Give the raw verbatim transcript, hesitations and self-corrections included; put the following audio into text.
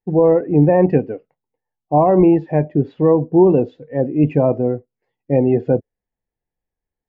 were invented, armies had to throw bullets at each other, and if a